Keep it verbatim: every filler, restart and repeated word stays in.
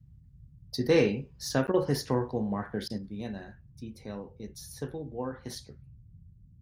Today, several historical markers in Vienna detail its Civil War history.